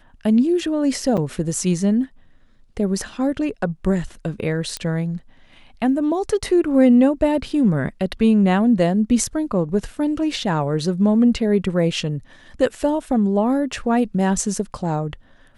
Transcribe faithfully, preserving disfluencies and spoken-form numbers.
Unusually so for the season, there was hardly a breath of air stirring, and the multitude were in no bad humor at being now and then besprinkled with friendly showers of momentary duration that fell from large white masses of cloud,